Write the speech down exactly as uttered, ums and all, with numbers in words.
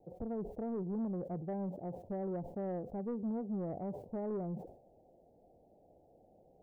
The prvej strany Humanly Advanced Australia Fair, tady zmozňuje Australians